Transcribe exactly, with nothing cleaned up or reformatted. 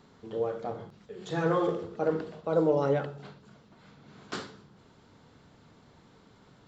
Tuota, sehän on Parmola ja